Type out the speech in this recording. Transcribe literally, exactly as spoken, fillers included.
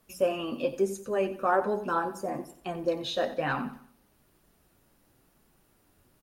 saying it displayed garbled nonsense and then shut down.